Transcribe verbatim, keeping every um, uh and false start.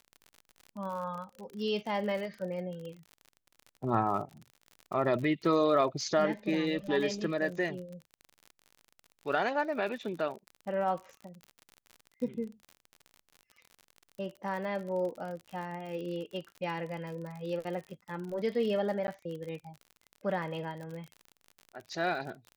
हाँ वो- ये शायद मैंने सुने नहीं है। हाँ। और अभी तो रॉकस्टार मैं के पुराने गाने प्लेलिस्ट भी में रहते हैं। सुनती हूँ। पुराने गाने मैं भी सुनता हूँ। रॉकस्टार। एक था ना वो अ, क्या है ये, एक प्यार का नगमा है, ये वाला कितना, मुझे तो ये वाला मेरा फेवरेट है पुराने गानों में। अच्छा।